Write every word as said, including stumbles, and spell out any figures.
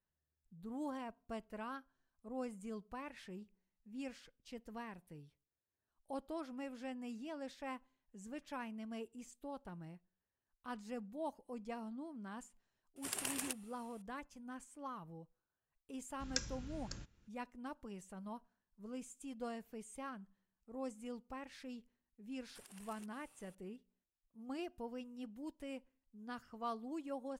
Друге Петра, розділ перший, вірш четвертий. Отож ми вже не є лише звичайними істотами, адже Бог одягнув нас у свою благодать на славу. І саме тому, як написано в листі до Ефесян, розділ перший, вірш дванадцятий, ми повинні бути на хвалу Його